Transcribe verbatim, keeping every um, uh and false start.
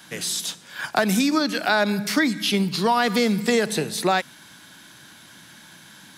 And he would um, preach in drive-in theaters like